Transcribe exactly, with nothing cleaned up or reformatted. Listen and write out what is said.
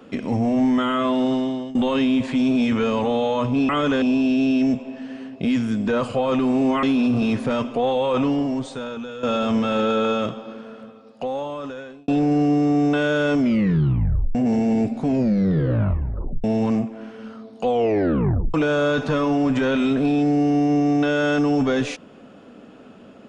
هم عن ضيف إبراهيم عليهم إذ دخلوا عليه فقالوا سلاما قال إنا منكم قالوا لا توجل إنا نبشر